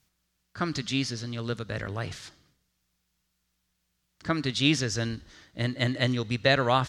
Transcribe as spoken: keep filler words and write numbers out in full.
Come to Jesus and you'll live a better life. Come to Jesus and, and, and, and you'll be better off